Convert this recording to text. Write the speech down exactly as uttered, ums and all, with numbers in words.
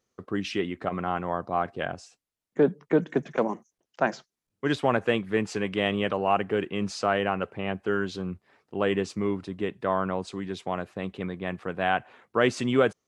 appreciate you coming on to our podcast. Good, good, good to come on. Thanks. We just want to thank Vincent again. He had a lot of good insight on the Panthers and the latest move to get Darnold. So we just want to thank him again for that. Bryson, you had